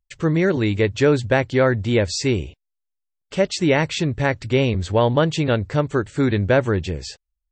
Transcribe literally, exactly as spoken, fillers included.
Premier League at Joe's Backyard D F C. Catch the action-packed games while munching on comfort food and beverages.